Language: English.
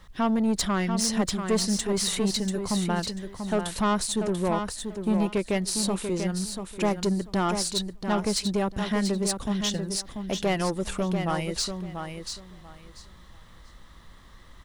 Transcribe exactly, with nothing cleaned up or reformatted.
How many times had he risen to his feet in the combat, held fast to the rock, unique against sophism, dragged in the dust, now getting the upper hand of his conscience, again overthrown by it.